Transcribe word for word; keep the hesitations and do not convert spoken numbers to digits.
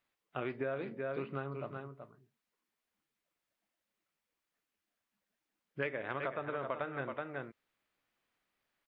අවිද්‍යාවේ තෘෂ්ණාවම තෘෂ්ණාවම තමයි. දෙකයි හැම කතන්දරම පටන් ගන්න පටන් ගන්න